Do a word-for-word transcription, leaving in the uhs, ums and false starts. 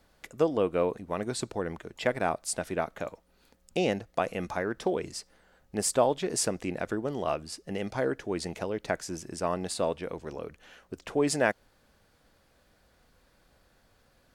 the logo. You want to go support them, go check it out, snuffy dot co. And by Empire Toys. Nostalgia is something everyone loves, and Empire Toys in Keller, Texas is on nostalgia overload. With toys and action